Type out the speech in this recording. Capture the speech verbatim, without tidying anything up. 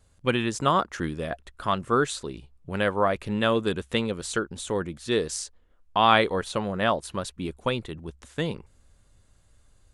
But it is not true that, conversely, whenever I can know that a thing of a certain sort exists, I or someone else must be acquainted with the thing.